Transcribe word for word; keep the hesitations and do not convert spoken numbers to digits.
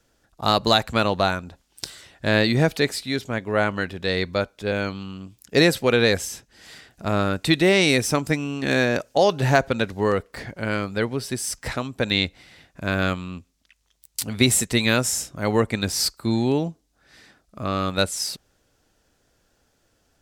uh, black metal band. Uh, you have to excuse my grammar today, but um, it is what it is. Uh, today, something uh, odd happened at work. Uh, there was this company um, visiting us. I work in a school. Uh, that's